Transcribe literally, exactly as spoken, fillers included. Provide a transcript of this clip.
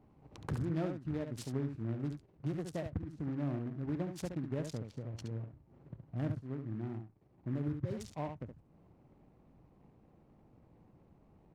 Because we know that you have the solution, man. We give us that peace and we know, and we don't second guess ourselves, Lord. Absolutely not. And that we base off the